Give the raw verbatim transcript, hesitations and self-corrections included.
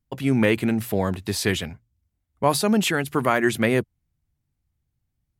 help you make an informed decision. While some insurance providers may